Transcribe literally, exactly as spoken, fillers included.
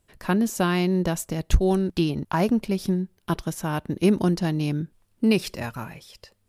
kann es sein, dass der Ton den eigentlichen Adressaten im Unternehmen nicht erreicht.